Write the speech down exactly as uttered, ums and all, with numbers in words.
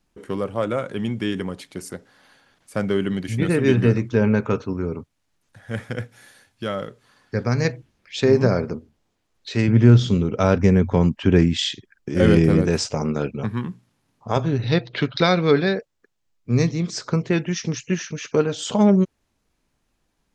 yapıyorlar hala emin değilim açıkçası. Sen de öyle mi düşünüyorsun Birebir bilmiyorum. dediklerine katılıyorum. Ya, Ya ben hep hı şey hı. derdim. Şey biliyorsundur Ergenekon, Türeyiş e, Evet, evet. Hı destanlarını. hı. Abi hep Türkler böyle ne diyeyim sıkıntıya düşmüş düşmüş böyle son